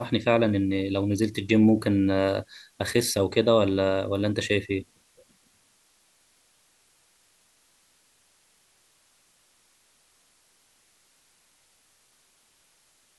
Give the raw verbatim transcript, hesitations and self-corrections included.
تنصحني فعلا ان لو نزلت الجيم ممكن آه، اخس او كده، ولا ولا انت شايف ايه؟